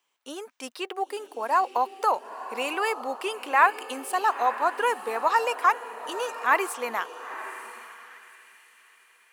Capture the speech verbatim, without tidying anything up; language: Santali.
ᱤᱧ ᱴᱤᱠᱤᱴ ᱵᱩᱠᱤᱝ ᱠᱚᱨᱟᱣ ᱚᱠᱛᱚ ᱨᱮᱞᱳᱭᱮ ᱵᱩᱠᱤᱝ ᱠᱞᱟᱨᱠ ᱤᱧ ᱥᱟᱞᱟᱜ ᱚᱵᱷᱚᱫᱨᱚᱭ ᱵᱮᱣᱦᱟᱨ ᱞᱮᱠᱷᱟᱱ ᱤᱧᱤᱧ ᱟᱹᱲᱤᱥ ᱞᱮᱱᱟ ᱾